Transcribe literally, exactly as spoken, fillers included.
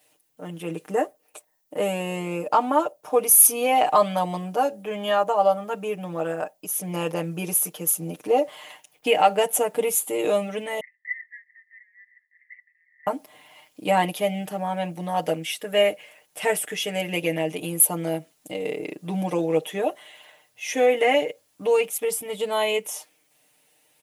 öncelikle. Ee, ama polisiye anlamında dünyada alanında bir numara isimlerden birisi kesinlikle. Ki Agatha Christie ömrüne yani kendini tamamen buna adamıştı ve ters köşeleriyle genelde insanı e, dumura uğratıyor. Şöyle Doğu Ekspresi'nde cinayet